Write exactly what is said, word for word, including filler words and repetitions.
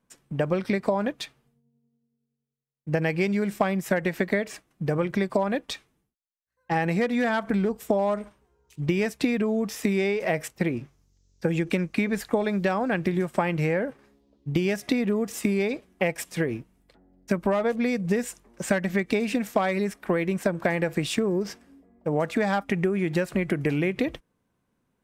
double click on it. Then again you will find certificates, double click on it, and here you have to look for D S T Root C A X three. So you can keep scrolling down until you find here D S T Root C A X three. So probably this certification file is creating some kind of issues. So what you have to do, you just need to delete it.